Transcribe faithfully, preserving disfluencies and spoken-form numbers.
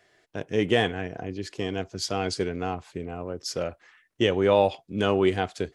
again, I, I just can't emphasize it enough. You know, it's, uh, yeah, we all know we have to